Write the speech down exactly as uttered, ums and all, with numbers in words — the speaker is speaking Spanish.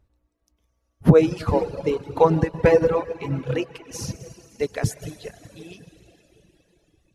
Fue hijo del conde Pedro Enríquez de Castilla y